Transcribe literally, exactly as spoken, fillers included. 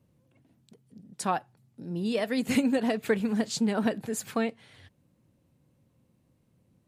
taught me everything that I pretty much know at this point.